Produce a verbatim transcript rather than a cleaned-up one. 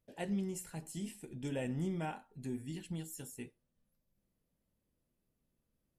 administratif de la gmina de Wyśmierzyce.